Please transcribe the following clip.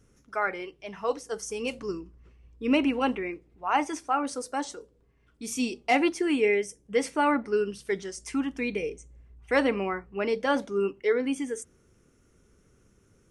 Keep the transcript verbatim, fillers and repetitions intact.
garden in hopes of seeing it bloom. You may be wondering, why is this flower so special? You see, every two years, this flower blooms for just two to three days. Furthermore, when it does bloom, it releases a